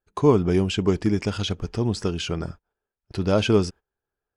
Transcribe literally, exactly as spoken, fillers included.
הכל ביום שבו הטיל את לחש הפטרונוס לראשונה. התודעה שלו